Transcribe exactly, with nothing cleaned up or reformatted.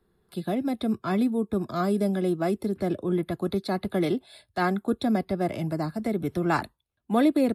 மற்றும் அழிவூட்டும் ஆயுதங்களை வைத்திருத்தல் உள்ளிட்ட குற்றச்சாட்டுகளில் தான் குற்றமற்றவர் என்பதாக தெரிவித்துள்ளார். மொழிபெயர்ப்பு